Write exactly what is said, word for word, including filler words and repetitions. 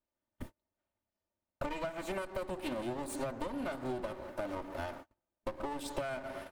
これが始まった時の様子がどんな風だったのか、こうした